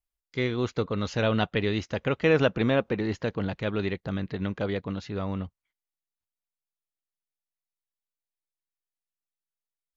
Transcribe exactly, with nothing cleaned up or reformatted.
Qué gusto conocer a una periodista. Creo que eres la primera periodista con la que hablo directamente. Nunca había conocido a uno.